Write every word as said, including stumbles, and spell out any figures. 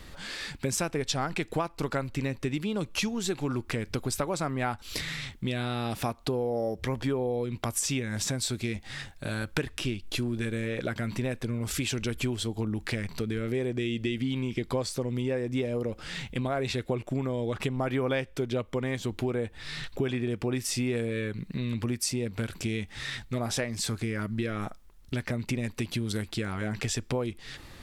Pensate che c'ha anche quattro cantinette di vino chiuse col lucchetto. Questa cosa mi ha, mi ha fatto proprio impazzire, nel senso che eh, perché chiudere la cantinetta in un ufficio già chiuso col lucchetto? Deve avere dei, dei vini che costano migliaia di euro e magari c'è qualcuno, qualche marioletto giapponese oppure quelli delle polizie, mh, polizie perché non ha senso che abbia le cantinette chiuse a chiave, anche se poi